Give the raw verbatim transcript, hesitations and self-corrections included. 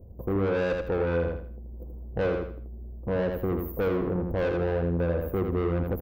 for for or perhaps we stay in part one that should be